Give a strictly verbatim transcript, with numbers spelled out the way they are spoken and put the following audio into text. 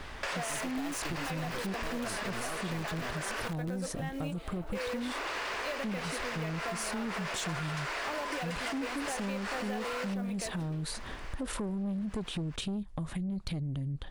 Consent between pupils of Philadelphia College and other property in his work is so naturally, and he himself lived in his house, performing the duty of an attendant.